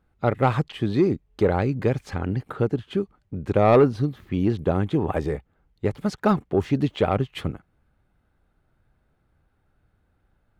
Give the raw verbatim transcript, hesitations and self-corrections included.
راحت چھ ز کرایہ گر ژھانڈنہٕ خٲطرٕ چھ درالٕز ہنٛد فیس ڈانچہٕ واضح، یتھ منٛز کانٛہہ پوشیدہ چارج چھنہٕ۔